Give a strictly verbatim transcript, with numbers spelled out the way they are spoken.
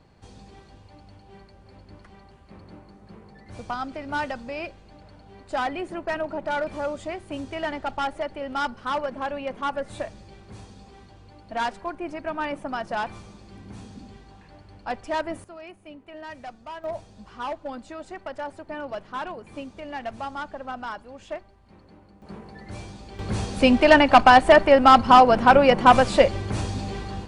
તો પામ તેલમાં ડબ્બે ચાલીસ રૂપિયાનો ઘટાડો થયો છે। સિંગતેલ અને કપાસિયા તેલમાં ભાવ વધારો યથાવત છે। રાજકોટથી જે પ્રમાણે સમાચાર, અઠ્યાવીસો એ સિંગતેલના ડબ્બાનો ભાવ પહોંચ્યો છે। પચાસ રૂપિયાનો વધારો સિંગતેલના ડબ્બામાં કરવામાં આવ્યો છે। સિંગતેલ અને કપાસિયા તેલમાં ભાવ વધારો યથાવત છે।